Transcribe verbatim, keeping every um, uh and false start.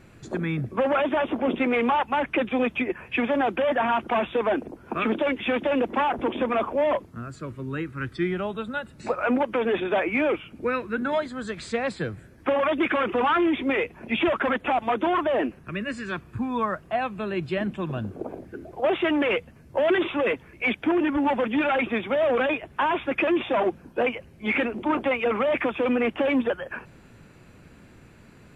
To mean? Well, what is that supposed to mean? My, my kid's only two, she was in her bed at half past seven. Huh? She was down she was down the park till seven o'clock. Oh, that's awful late for a two-year-old, isn't it? Well, and what business is that yours? Well, the noise was excessive. But well, isn't he coming from my house, mate? You should have come and tapped my door then. I mean, this is a poor, elderly gentleman. Listen, mate, honestly, he's pulling the wool over your eyes as well, right? Ask the council, right? You can go down your records how many times that...